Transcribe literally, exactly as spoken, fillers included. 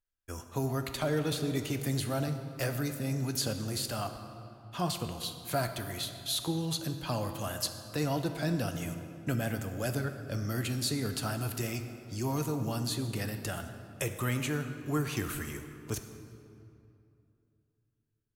who work tirelessly to keep things running, everything would suddenly stop. Hospitals, factories, schools, and power plants, they all depend on you. No matter the weather, emergency, or time of day, you're the ones who get it done. At Grainger, we're here for you.